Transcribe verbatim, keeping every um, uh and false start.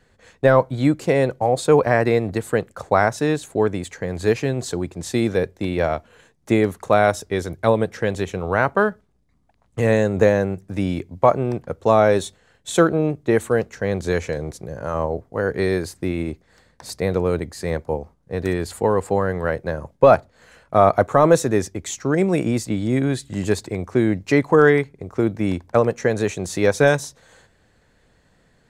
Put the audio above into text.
Now, you can also add in different classes for these transitions. So we can see that the uh, div class is an element transition wrapper, and then the button applies certain different transitions. Now, where is the standalone example? It is four oh four-ing right now. But uh, I promise it is extremely easy to use. You just include jQuery, include the element transition C S S,